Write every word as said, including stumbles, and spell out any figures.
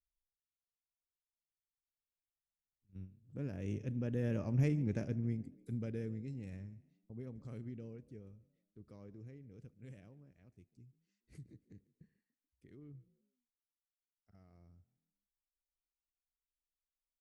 Ừ. Với lại in ba đê rồi ông thấy người ta in nguyên in ba đê nguyên cái nhà, không biết ông coi video đó chưa? Tôi coi tôi thấy nửa thật nửa ảo, mà ảo thiệt chứ. Kiểu à,